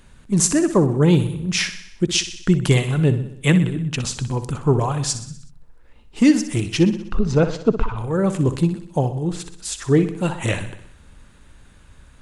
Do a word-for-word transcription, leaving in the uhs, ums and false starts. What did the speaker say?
Instead of a range, which began and ended just above the horizon, his agent possessed the power of looking almost straight ahead.